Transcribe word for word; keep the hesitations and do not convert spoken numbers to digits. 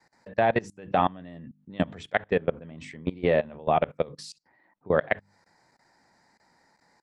that is the dominant, you know, perspective of the mainstream media and of a lot of folks who are